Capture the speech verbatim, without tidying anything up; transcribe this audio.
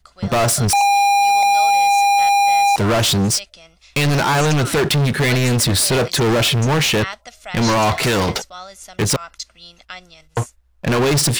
bus and the Russians, and an island with thirteen Ukrainians who stood up to a Russian warship and were all killed. It's and a waste of